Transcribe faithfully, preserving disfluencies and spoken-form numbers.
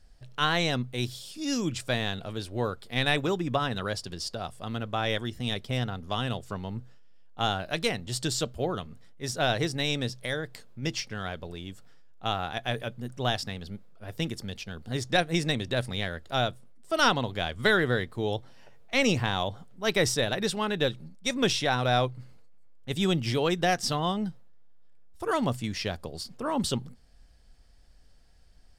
I am a huge fan of his work, and I will be buying the rest of his stuff. I'm going to buy everything I can on vinyl from him. Uh, again, just to support him. His, uh, his name is Eric Michener, I believe. Uh, I, I, last name is, I think it's Michener. His, def his name is definitely Eric. Uh, phenomenal guy. Very, very cool. Anyhow, like I said, I just wanted to give him a shout out. If you enjoyed that song, throw him a few shekels. Throw him some...